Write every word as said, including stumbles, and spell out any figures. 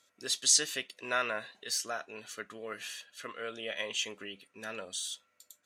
The specific "nana" is Latin for dwarf, from Earlier Ancient Greek "nanos".